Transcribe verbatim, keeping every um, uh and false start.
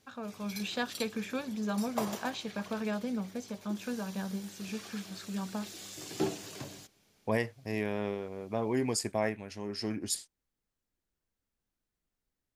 Quand je cherche quelque chose, bizarrement, je me dis ah, je sais pas quoi regarder, mais en fait, il y a plein de choses à regarder. C'est juste que je me souviens pas. Ouais, et euh, bah oui, moi c'est pareil. Moi, je, je,